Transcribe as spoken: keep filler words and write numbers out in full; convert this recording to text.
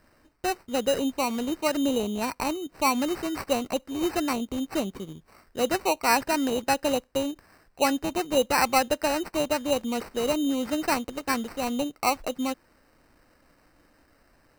whether informally for millennia and formally since then at least the nineteenth century. Weather forecasts are made by collecting quantitative data about the current state of the atmosphere and using scientific understanding of atmosphere